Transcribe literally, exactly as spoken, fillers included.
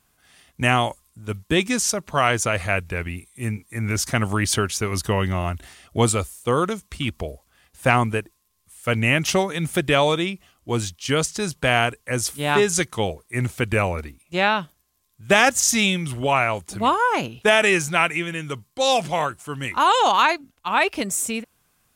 Now, the biggest surprise I had, Debbie, in, in this kind of research that was going on was a third of people found that financial infidelity was just as bad as yeah. physical infidelity. Yeah. That seems wild to Why? me. Why? That is not even in the ballpark for me. Oh, I I can see that.